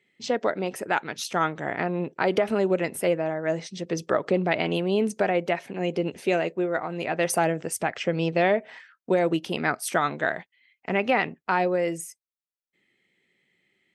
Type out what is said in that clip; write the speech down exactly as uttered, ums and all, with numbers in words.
what makes it that much stronger. And I definitely wouldn't say that our relationship is broken by any means, but I definitely didn't feel like we were on the other side of the spectrum either, where we came out stronger. And again, I was